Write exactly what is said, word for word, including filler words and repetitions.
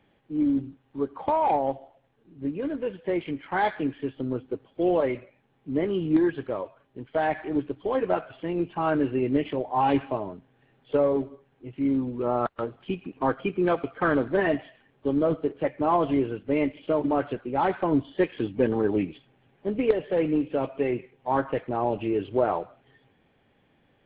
you recall, the unit visitation tracking system was deployed many years ago. In fact, it was deployed about the same time as the initial iPhone. So if you uh, keep, are keeping up with current events, you'll note that technology has advanced so much that the iPhone six has been released. And B S A needs to update our technology as well.